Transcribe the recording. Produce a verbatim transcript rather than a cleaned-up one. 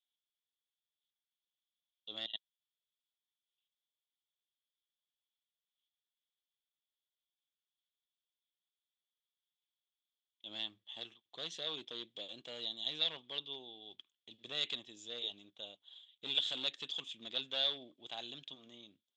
تمام. تمام، حلو، كويس أوي. طيب أنت يعني عايز أعرف برضه البداية كانت إزاي؟ يعني أنت إيه اللي خلّاك تدخل في المجال ده و واتعلّمته منين؟